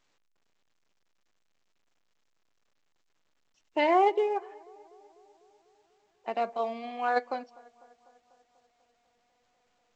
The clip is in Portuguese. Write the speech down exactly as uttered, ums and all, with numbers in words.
Sério? Era bom um ar-condicionado.